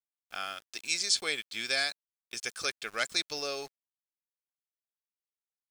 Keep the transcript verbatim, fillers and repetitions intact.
Uh, the easiest way to do that is to click directly below